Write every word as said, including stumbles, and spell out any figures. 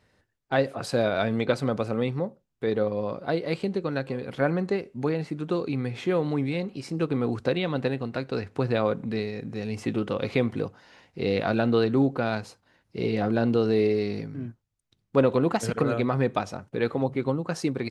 Hay, o sea, en mi caso me pasa lo mismo, pero hay, hay gente con la que realmente voy al instituto y me llevo muy bien y siento que me gustaría mantener contacto después de, ahora- de- del instituto. Ejemplo, eh, hablando de Lucas, eh, hablando de... Mm, Bueno, con Lucas es es con el que verdad. más me pasa, pero es como que con Lucas siempre